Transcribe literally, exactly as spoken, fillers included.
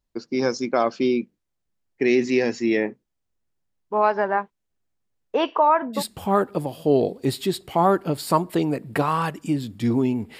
उसकी हंसी काफी क्रेजी हंसी है। बहुत ज्यादा। एक और Just part of a whole. It's just part of something that God is doing